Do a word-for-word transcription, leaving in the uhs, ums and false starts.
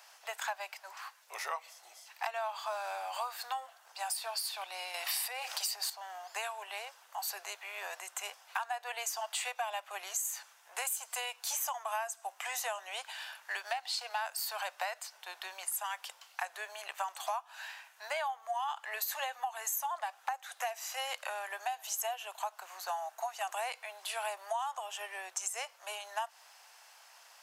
d'être avec nous. Bonjour. Alors, euh, revenons bien sûr sur les faits qui se sont déroulés en ce début euh, d'été. Un adolescent tué par la police, des cités qui s'embrasent pour plusieurs nuits. Le même schéma se répète de deux mille cinq à deux mille vingt-trois. Néanmoins, le soulèvement récent n'a pas tout à fait euh, le même visage, je crois que vous en conviendrez. Une durée moindre, je le disais, mais une